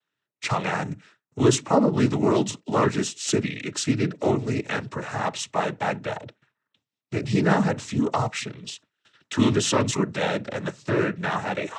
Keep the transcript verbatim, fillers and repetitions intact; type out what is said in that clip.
Chang'an was probably the world's largest city, exceeded only and perhaps by Baghdad. Yet he now had few options. Two of his sons were dead, and the third now had a